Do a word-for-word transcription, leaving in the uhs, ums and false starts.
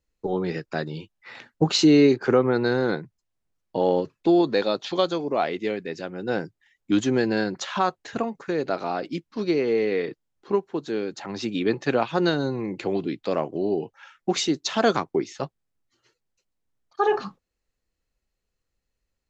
도움이 됐다니. 혹시 그러면은 어, 또 내가 추가적으로 아이디어를 내자면은 요즘에는 차 트렁크에다가 이쁘게 프로포즈 장식 이벤트를 하는 경우도 있더라고. 혹시 차를 갖고 있어? 차를 갖고